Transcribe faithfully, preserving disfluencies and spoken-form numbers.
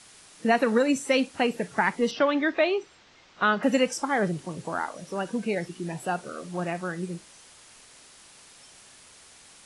So that's a really safe place to practice showing your face, um, cause it expires in twenty-four hours. So like, who cares if you mess up or whatever, and you can